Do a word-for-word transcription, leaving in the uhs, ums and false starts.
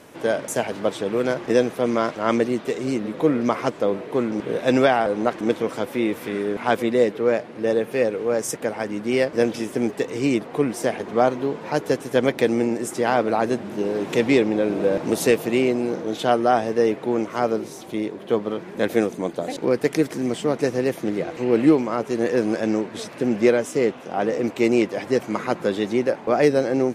ساحة برشلونة. إذن فما عملية تأهيل لكل محطة وكل أنواع النقل مثل الخفيف في حافلات والارافير والسكة الحديدية. إذن يتم تأهيل كل ساحة باردو حتى تتمكن من استيعاب العدد الكبير من المسافرين. إن شاء الله هذا يكون حادث في أكتوبر ألفين وثمانية عشر. وتكلفة المشروع ثلاثة آلاف مليار. هو اليوم أعطينا إذن أنه باش تتم دراسات على إمكانية إحداث محطة جديدة، وأيضا أنه